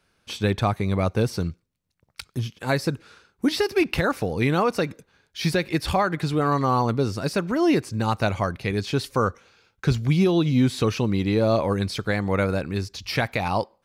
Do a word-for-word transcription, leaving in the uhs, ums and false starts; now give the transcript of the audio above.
today talking about this, and I said, we just have to be careful. You know, it's like, she's like, it's hard because we are on an online business. I said, really, it's not that hard, Kate. It's just for, because we'll use social media or Instagram or whatever that is to check out